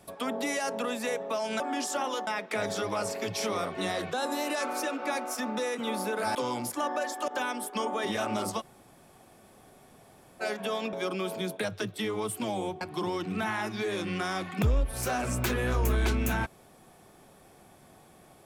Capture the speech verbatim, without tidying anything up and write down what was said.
Студия друзей полна, мешала, а как же вас хочу обнять. Доверять всем, как себе, невзирая том слабой, что там снова я назвал. Рожден, вернусь, не спрятать его снова. Грудь на вина, гнутся стрелы на...